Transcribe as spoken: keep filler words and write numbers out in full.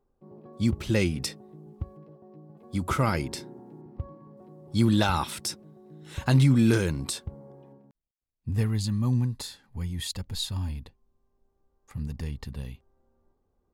You played. You cried. You laughed. And you learned. There is a moment where you step aside from the day-to-day.